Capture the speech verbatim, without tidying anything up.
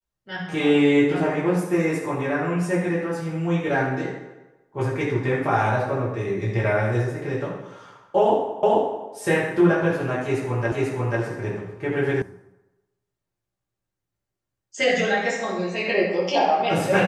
Ajá, que tus amigos te escondieran un secreto así muy grande, cosa que tú te enfadaras cuando te enteraras de ese secreto, o, o ser tú la persona que esconda, que esconda el secreto. ¿Qué prefieres? ser yo la que esconde el secreto, O sea, claramente.